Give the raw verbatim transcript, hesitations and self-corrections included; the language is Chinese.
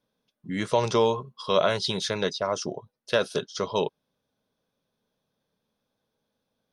于方舟和安信生的家属在此之后